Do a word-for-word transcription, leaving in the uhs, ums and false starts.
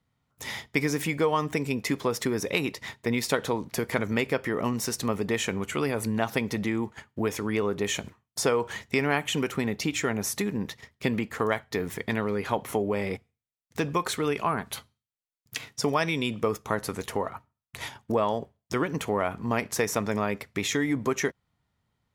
Because if you go on thinking two plus two is eight, then you start to, to kind of make up your own system of addition, which really has nothing to do with real addition. So the interaction between a teacher and a student can be corrective in a really helpful way that books really aren't. So why do you need both parts of the Torah? Well, the written Torah might say something like, be sure you butcher